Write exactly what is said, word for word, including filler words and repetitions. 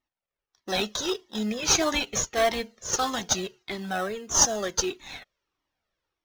Leakey initially studied zoology and marine zoology.